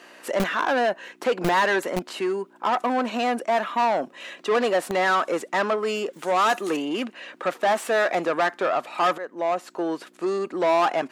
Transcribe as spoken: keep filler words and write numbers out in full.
and how to take matters into our own hands at home. Joining us now is Emily Broadleib, professor and director of Harvard Law School's Food Law and